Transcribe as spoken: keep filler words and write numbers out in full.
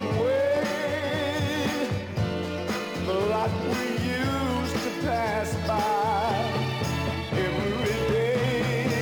way like we used to pass by every day.